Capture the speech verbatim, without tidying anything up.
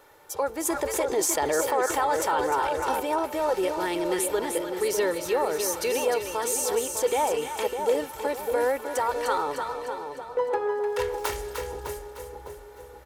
Or visit the fitness center for a Peloton ride. Availability at Langham is limited. Reserve your Studio Plus suite today at live preferred dot com.